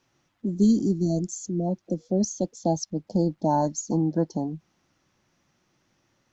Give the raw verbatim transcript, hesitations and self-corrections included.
The events marked the first successful cave dives in Britain.